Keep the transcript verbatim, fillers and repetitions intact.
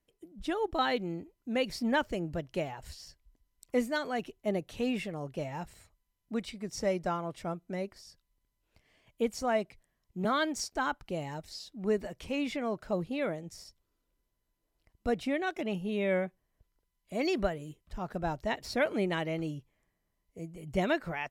Joe Biden makes nothing but gaffes. It's not like an occasional gaffe, which you could say Donald Trump makes. It's like nonstop gaffes with occasional coherence. But you're not going to hear anybody talk about that. Certainly not any Democrat